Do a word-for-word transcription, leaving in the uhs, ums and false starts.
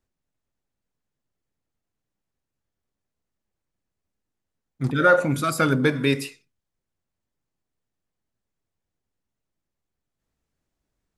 انت ايه رايك في مسلسل البيت بيتي؟